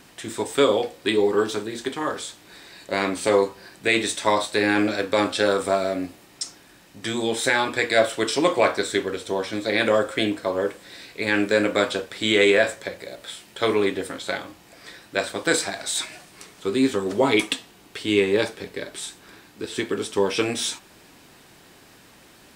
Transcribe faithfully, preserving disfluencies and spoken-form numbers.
to fulfill the orders of these guitars. Um, so they just tossed in a bunch of um, dual sound pickups, which look like the Super Distortions and are cream colored, and then a bunch of P A F pickups, totally different sound. That's what this has. So these are white P A F pickups. The Super Distortions